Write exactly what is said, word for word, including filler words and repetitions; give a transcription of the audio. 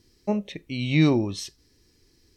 Don't use